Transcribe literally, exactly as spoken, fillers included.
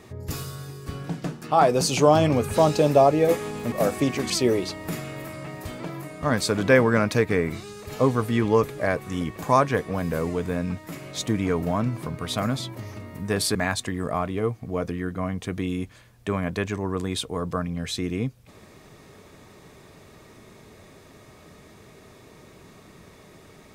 Hi, this is Ryan with Front End Audio and our featured series. Alright, so today we're going to take a overview look at the project window within Studio One from PreSonus. This is master your audio, whether you're going to be doing a digital release or burning your C D.